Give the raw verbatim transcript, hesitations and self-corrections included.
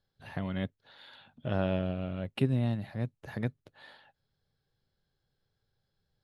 الحيوانات. آه كده يعني، حاجات حاجات.